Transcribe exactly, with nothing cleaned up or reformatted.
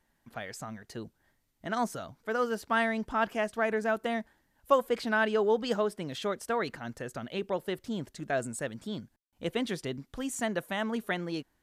fire song or two. And also, for those aspiring podcast writers out there, Faux Fiction Audio will be hosting a short story contest on April fifteenth, twenty seventeen. If interested, please send a family-friendly